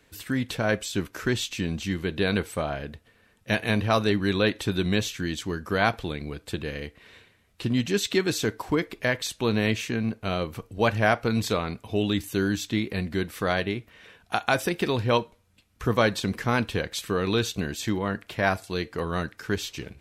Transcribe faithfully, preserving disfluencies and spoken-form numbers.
three types of Christians you've identified and how they relate to the mysteries we're grappling with today. Can you just give us a quick explanation of what happens on Holy Thursday and Good Friday? I think it'll help provide some context for our listeners who aren't Catholic or aren't Christian.